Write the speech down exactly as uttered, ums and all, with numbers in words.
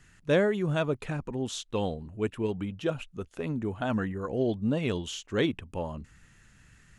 There you have a capital stone, which will be just the thing to hammer your old nails straight upon.